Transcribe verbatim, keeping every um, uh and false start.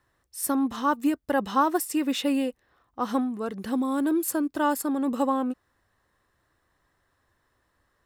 सम्भाव्यप्रभावस्य विषये अहं वर्धमानं सन्त्रासम् अनुभवामि।